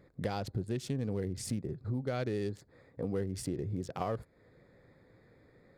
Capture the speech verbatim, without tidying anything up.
God's position and where he's seated, who God is and where he's seated. He's our